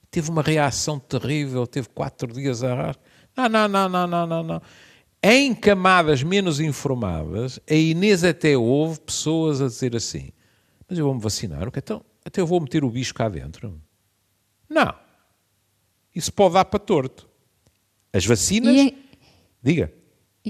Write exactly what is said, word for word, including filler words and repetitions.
teve uma reação terrível, teve quatro dias a arrastar. Não, não, não, não, não, não, não. Em camadas menos informadas, a Inês até houve pessoas a dizer assim, mas eu vou-me vacinar, então até eu vou meter o bicho cá dentro. Não. Isso pode dar para torto. As vacinas... E, diga.